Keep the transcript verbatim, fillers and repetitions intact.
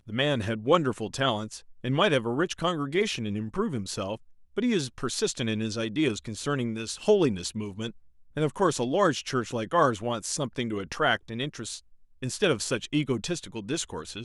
The man had wonderful talents and might have a rich congregation and improve himself, but he is persistent in his ideas concerning this holiness movement, and of course a large church like ours wants something to attract and interest instead of such egotistical discourses.